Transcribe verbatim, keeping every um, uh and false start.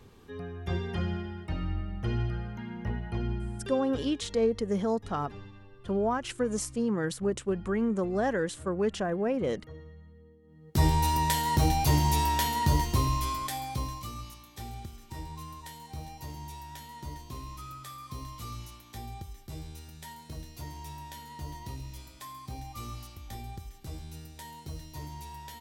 Going each day to the hilltop to watch for the steamers which would bring the letters for which I waited.